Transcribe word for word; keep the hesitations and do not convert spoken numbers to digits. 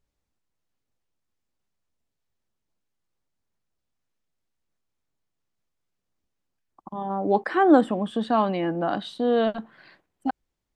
啊、我看了《雄狮少年》的，是